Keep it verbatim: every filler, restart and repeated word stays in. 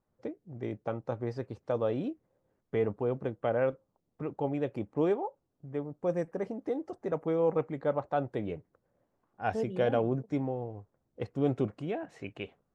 de tantas veces que he estado ahí, pero puedo preparar pr- comida que pruebo. Después de tres intentos te la puedo replicar bastante bien. Qué Así que ahora bien. último estuve en Turquía, así que